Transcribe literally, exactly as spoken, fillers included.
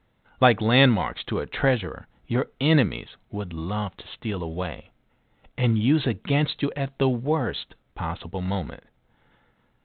Like landmarks to a treasurer, your enemies would love to steal away and use against you at the worst possible moment.